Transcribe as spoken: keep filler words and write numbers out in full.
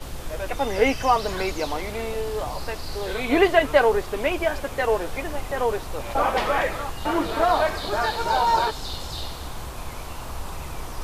Ik heb een hekel aan de media, man. Jullie, uh, altijd, uh, jullie zijn terroristen. Media is de terrorist. Jullie zijn terroristen.